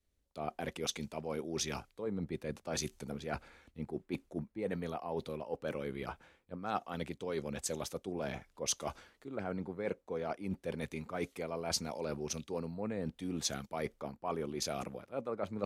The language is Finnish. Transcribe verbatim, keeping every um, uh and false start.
R-kioskin tavoin uusia toimenpiteitä tai sitten tämmöisiä niin kuin pikku pienemmillä autoilla operoivia. Ja mä ainakin toivon, että sellaista tulee, koska kyllähän niin kuin verkko ja internetin kaikkialla läsnä olevuus on tuonut moneen tylsään paikkaan paljon lisäarvoa. Ajatelkaa, millä